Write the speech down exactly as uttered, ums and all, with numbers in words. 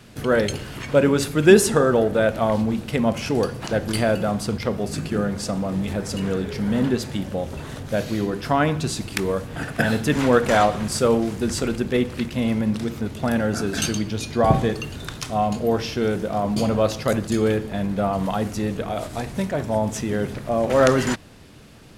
Right. But it was for this hurdle that um, we came up short, that we had um, some trouble securing someone. We had some really tremendous people that we were trying to secure, and it didn't work out. And so the sort of debate became in, with the planners is, should we just drop it, um, or should um, one of us try to do it? And um, I did, uh, I think I volunteered, uh, or I was